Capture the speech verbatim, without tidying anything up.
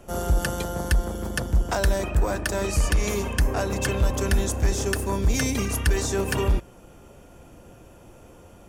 I like what I see. I literally not special for me, special for me.